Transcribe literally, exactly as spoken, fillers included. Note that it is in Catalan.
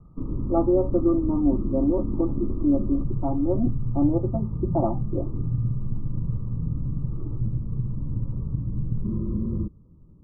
La beata Donna Modena consistia principalment en herba i ciperàcia.